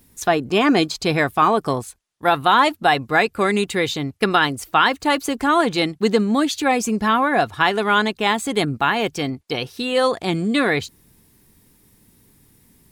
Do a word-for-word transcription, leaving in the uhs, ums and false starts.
fight damage to hair follicles. Revive by Brightcore Nutrition combines five types of collagen with the moisturizing power of hyaluronic acid and biotin to heal and nourish